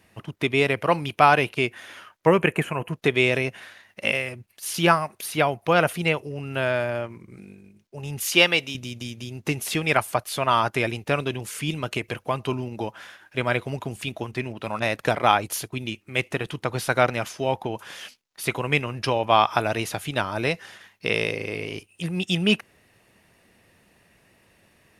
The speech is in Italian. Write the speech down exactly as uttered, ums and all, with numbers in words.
tutte vere, però mi pare che proprio perché sono tutte vere, ehm, sia sia un poi alla fine un mhmm, un insieme di di di di intenzioni raffazzonate all'interno di un film che, per quanto lungo, rimane comunque un film contenuto, non è Edgar Wright, quindi mettere tutta questa carne al fuoco, secondo me non giova alla resa finale. Ehm, il mi il mi